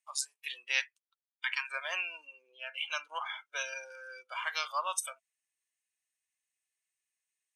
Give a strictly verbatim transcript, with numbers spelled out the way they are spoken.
قصدي الترندات. فكان زمان يعني احنا نروح ب- بحاجة غلط ف